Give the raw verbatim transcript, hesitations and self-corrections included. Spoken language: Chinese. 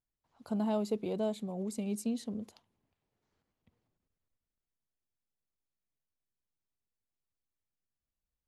可能还有一些别的什么五险一金什么的。